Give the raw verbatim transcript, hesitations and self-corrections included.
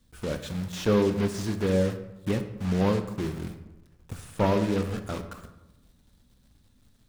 reflection showed Missus Adair yet more clearly the folly of her outcome.